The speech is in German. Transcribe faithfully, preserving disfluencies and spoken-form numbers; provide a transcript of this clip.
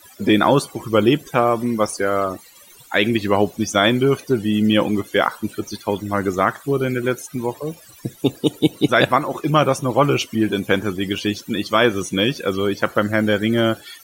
den Ausbruch überlebt haben, was ja eigentlich überhaupt nicht sein dürfte, wie mir ungefähr achtundvierzigtausend Mal gesagt wurde in der letzten Woche. Seit wann auch immer das eine Rolle spielt in Fantasy-Geschichten, ich weiß es nicht. Also ich habe beim Herrn der Ringe